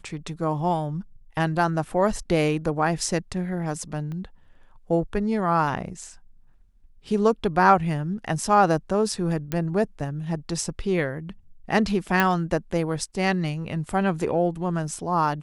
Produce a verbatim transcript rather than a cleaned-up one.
to go home, and on the fourth day the wife said to her husband, "Open your eyes." He looked about him and saw that those who had been with them had disappeared, and he found that they were standing in front of the old woman's lodge